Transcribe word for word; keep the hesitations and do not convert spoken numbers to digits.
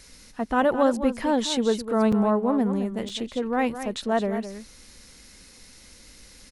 I thought it was because she was growing more womanly that she could write such letters.